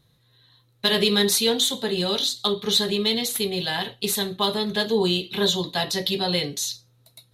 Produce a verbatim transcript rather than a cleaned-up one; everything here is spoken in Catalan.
Per a dimensions superiors el procediment és similar i se'n poden deduir resultats equivalents.